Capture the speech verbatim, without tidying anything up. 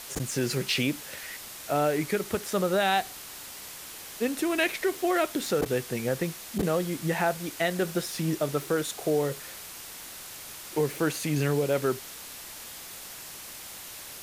licenses were cheap. Uh, you could have put some of that into an extra four episodes. I think. I think you know you, you have the end of the se- of the first core or first season or whatever